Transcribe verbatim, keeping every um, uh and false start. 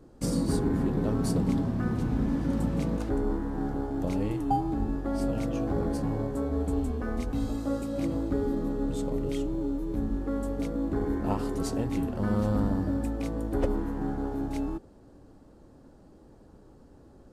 So viel langsam. Bei sollen schon wachsen. Ja, ist alles. Ach, das Anti. Ah.